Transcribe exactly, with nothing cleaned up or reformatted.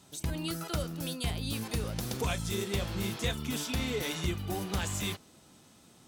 что не тот меня ебет. По деревне девки шли, ебу на себе.